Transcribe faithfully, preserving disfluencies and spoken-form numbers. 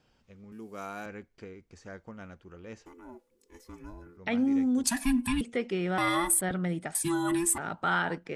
en un lugar que, que sea con la naturaleza. Eso no. Hay mucha gente, viste, que va a hacer meditaciones a parques,